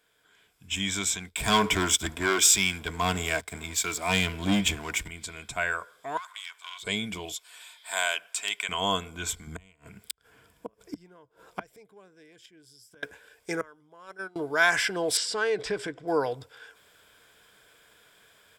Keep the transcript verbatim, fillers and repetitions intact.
Jesus encounters the Gerasene demoniac, and he says, I am Legion, which means an entire army of those angels had taken on this man. Well, you know, I think one of the issues is that in our modern, rational, scientific world,